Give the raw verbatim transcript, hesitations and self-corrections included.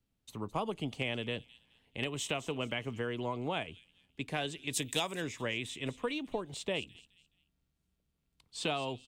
the Republican candidate, and it was stuff that went back a very long way because it's a governor's race in a pretty important state. So